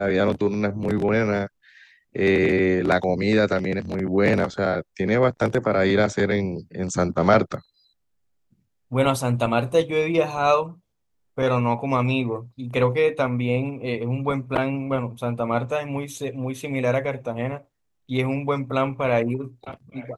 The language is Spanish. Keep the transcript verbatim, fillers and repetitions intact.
la vida nocturna es muy buena, eh, la comida también es muy buena, o sea, tiene bastante para ir a hacer en, en Santa Marta. Bueno, a Santa Marta yo he viajado, pero no como amigo. Y creo que también eh, es un buen plan. Bueno, Santa Marta es muy, se- muy similar a Cartagena y es un buen plan para ir y, pa-